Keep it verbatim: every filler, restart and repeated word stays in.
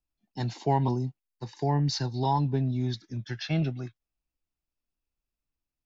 and formally, the forms have long been used interchangeably.